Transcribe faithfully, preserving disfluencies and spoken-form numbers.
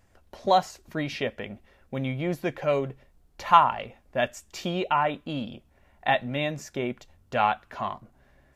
plus free shipping when you use the code T I E, that's T I E, at manscaped dot com.